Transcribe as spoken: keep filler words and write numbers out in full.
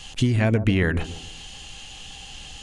He had a beard.